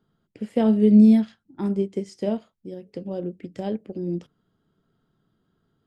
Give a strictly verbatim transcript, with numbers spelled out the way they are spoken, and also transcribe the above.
On peut faire venir un des testeurs directement à l'hôpital pour montrer.